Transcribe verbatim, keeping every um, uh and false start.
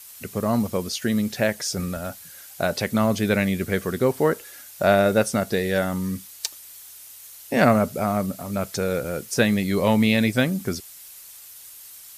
to put on with all the streaming techs and uh, uh, technology that I need to pay for to go for it. Uh, that's not a, um, you know, I'm not, um, I'm not uh, saying that you owe me anything, because